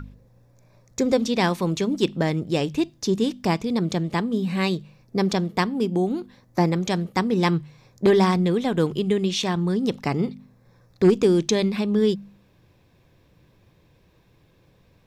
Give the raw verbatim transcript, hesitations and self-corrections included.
Trung tâm Chỉ đạo Phòng chống dịch bệnh giải thích chi tiết ca thứ năm trăm tám mươi hai, năm trăm tám mươi bốn và năm trăm tám mươi lăm đều là nữ lao động Indonesia mới nhập cảnh, tuổi từ trên hai mươi